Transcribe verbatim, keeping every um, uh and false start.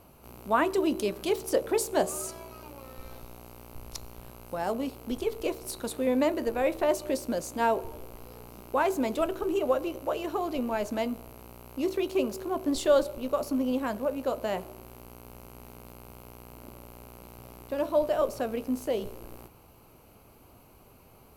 Why do we give gifts at Christmas? Well, we, we give gifts because we remember the very first Christmas. Now, wise men, do you want to come here? What, have you, what are you holding, wise men? You three kings, come up and show us. You've got something in your hand. What have you got there? Do you want to hold it up so everybody can see?